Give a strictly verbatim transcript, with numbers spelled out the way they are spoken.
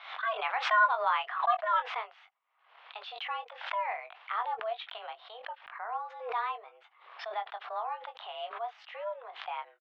I never saw the like. What nonsense! And she tried the third, out of which came a heap of pearls and diamonds, so that the floor of the cave was strewn with them.